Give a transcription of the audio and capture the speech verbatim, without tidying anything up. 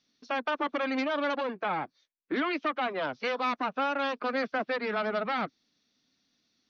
Esta etapa preliminar de la Vuelta. Luis Ocaña, ¿qué va a pasar con esta serie? La de verdad.